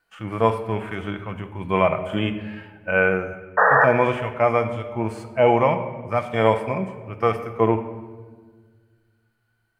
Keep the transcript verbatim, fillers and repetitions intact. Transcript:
przywrostów, jeżeli chodzi o kurs dolara. Czyli tutaj może się okazać, że kurs euro zacznie rosnąć, że to jest tylko ruch